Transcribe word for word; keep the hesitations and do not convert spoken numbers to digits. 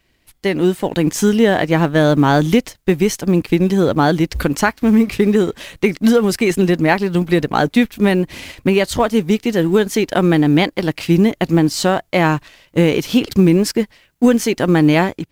den udfordring tidligere, at jeg har været meget lidt bevidst om min kvindelighed og meget lidt kontakt med min kvindelighed. Det lyder måske sådan lidt mærkeligt, nu bliver det meget dybt, men, men jeg tror, det er vigtigt, at uanset om man er mand eller kvinde, at man så er øh, et helt menneske, uanset om man er i